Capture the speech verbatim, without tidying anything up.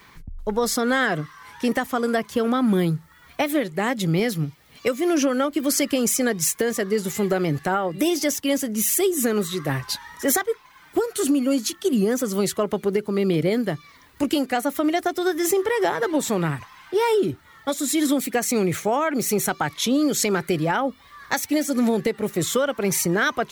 Ô Bolsonaro, quem tá falando aqui é uma mãe. É verdade mesmo? Eu vi no jornal que você quer ensinar à distância desde o fundamental, desde as crianças de seis anos de idade. Você sabe quantos milhões de crianças vão à escola para poder comer merenda? Porque em casa a família tá toda desempregada, Bolsonaro. E aí? Nossos filhos vão ficar sem uniforme, sem sapatinho, sem material? As crianças não vão ter professora para ensinar, para